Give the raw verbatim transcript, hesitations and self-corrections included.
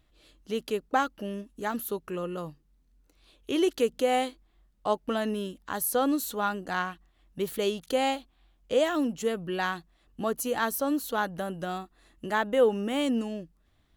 like kpaku yam so klolo. Ilikeke okplani asonu swanga befleyike eya unjuebla moti asonu swa dandan ngabe omenu